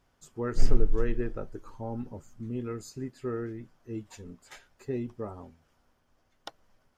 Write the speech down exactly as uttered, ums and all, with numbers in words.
Were celebrated at the home of Miller's literary agent, Kay Brown.